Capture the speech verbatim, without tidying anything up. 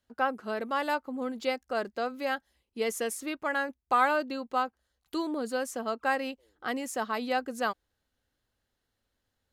ताका घरमालक म्हूण जें कर्तव्यां येसस्वीपणान पाळो दिवपाक तूं म्हजो सहकारी आनी सहाय्यक जावं.